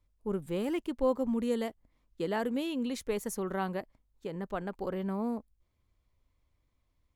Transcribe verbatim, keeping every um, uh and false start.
ஒரு வேலைக்கு போக முடியல, எல்லாருமே இங்கிலீஷ் பேச சொல்றாங்க, என்ன பண்ண போறேனோ?